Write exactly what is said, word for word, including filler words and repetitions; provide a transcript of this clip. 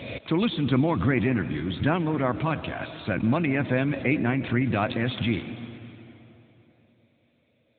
To listen to more great interviews, download our podcasts at money f m eight nine three dot s g.